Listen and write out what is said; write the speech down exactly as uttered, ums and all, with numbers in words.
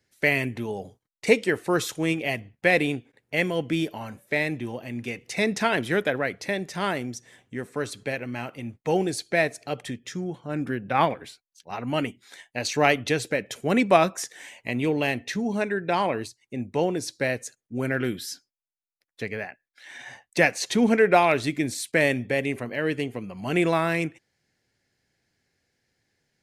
FanDuel. Take your first swing at betting M L B on FanDuel and get ten times, you heard that right, ten times your first bet amount in bonus bets up to two hundred dollars. It's a lot of money. That's right, just bet twenty bucks and you'll land two hundred dollars in bonus bets, win or lose. Check it out. That's two hundred dollars you can spend betting from everything from the money line,